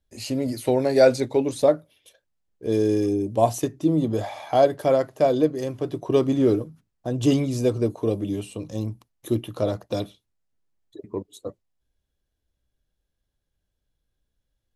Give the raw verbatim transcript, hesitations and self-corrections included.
Şimdi soruna gelecek olursak e, bahsettiğim gibi her karakterle bir empati kurabiliyorum. Hani Cengiz'le de kurabiliyorsun en kötü karakter olursak.